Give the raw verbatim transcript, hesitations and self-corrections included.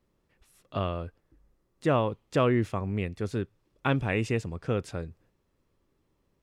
呃教教育方面，就是安排一些什么课程，